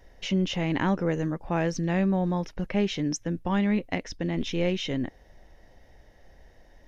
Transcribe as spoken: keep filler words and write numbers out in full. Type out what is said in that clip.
The chain algorithm requires no more multiplications than binary exponentiation.